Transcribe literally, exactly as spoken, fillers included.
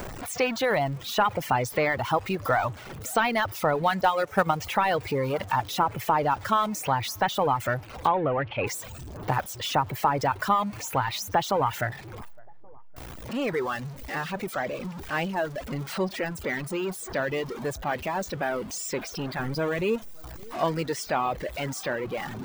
What stage you're in, Shopify's there to help you grow. Sign up for a one dollar per month trial period at shopify.com slash special offer, all lowercase. That's shopify.com slash special offer. Hey everyone, uh, happy Friday. I have, in full transparency, started this podcast about sixteen times already, only to stop and start again.